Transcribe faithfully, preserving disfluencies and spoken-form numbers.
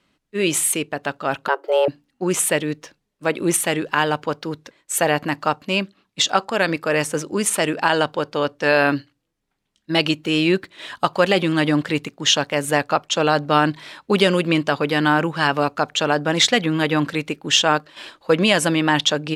ő is szépet akar kapni, újszerűt, vagy újszerű állapotút szeretne kapni, és akkor, amikor ezt az újszerű állapotot ö, megítéljük, akkor legyünk nagyon kritikusak ezzel kapcsolatban, ugyanúgy, mint ahogyan a ruhával kapcsolatban is legyünk nagyon kritikusak, hogy mi az, ami már csak